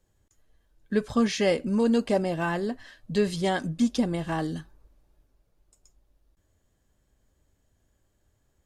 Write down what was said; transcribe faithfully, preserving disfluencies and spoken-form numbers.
Le projet monocaméral devient bicaméral.